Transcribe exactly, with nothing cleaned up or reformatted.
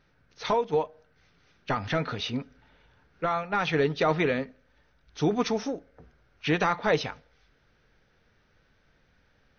操作掌声可行，让纳税人交费人足不出户，直达快享。